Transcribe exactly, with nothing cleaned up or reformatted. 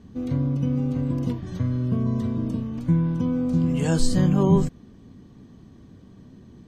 Just an old